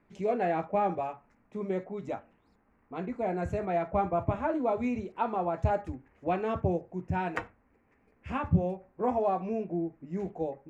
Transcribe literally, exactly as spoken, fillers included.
kiona ya kwamba tumekuja. Maandiko yanasema ya kwamba pahali wawili ama watatu wanapokutana, hapo Roho wa Mungu yuko